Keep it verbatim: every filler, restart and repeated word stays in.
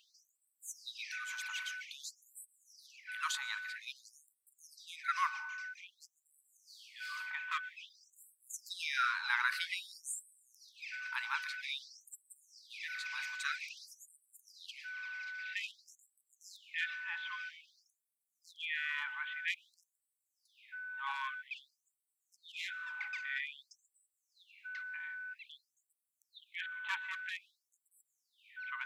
No seguía al que seguía. Ramón. La granjilla. Animal que se ve. Se puede escuchar. Este es un residente. No. Escuchar siempre.